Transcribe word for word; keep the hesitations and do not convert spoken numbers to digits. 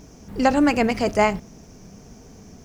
แล้วทำไมแกไม่เคยแจ้ง